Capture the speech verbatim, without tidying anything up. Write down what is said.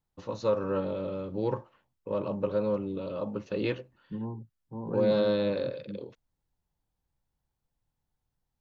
في أثر آه، بور، اللي هو الأب الغني والأب الفقير. مم. اه، ايوه، ايوه. و